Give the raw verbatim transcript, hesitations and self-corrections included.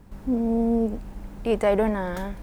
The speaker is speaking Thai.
ดีใจด้วยนะ